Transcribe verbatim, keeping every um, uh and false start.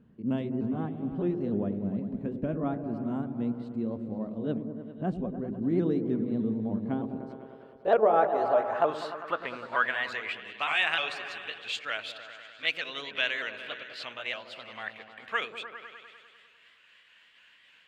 night is not completely a white night because Bedrock does not make steel for a living. That's what would really give me a little more confidence. Bedrock is like a house flipping organization. They buy a house that's a bit distressed, make it a little better, and flip it to somebody else when the market improves.